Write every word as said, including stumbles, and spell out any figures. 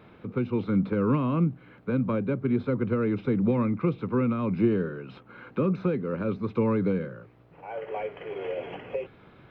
Officials in Tehran, then by Deputy Secretary of State Warren Christopher in Algiers. Doug Sager has the story there.